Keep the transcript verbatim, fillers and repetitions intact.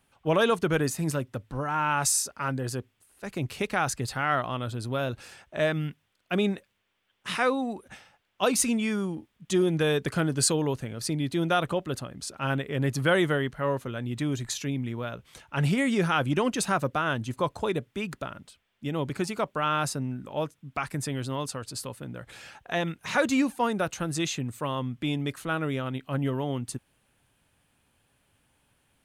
What I loved about it is things like the brass, and there's a fucking kick-ass guitar on it as well. Um, I mean, how... I've seen you doing the, the kind of the solo thing. I've seen you doing that a couple of times, and and it's very, very powerful, and you do it extremely well. And here you have, you don't just have a band, you've got quite a big band, you know, because you've got brass and all backing singers and all sorts of stuff in there. Um, how do you find that transition from being Mick Flannery on on your own to...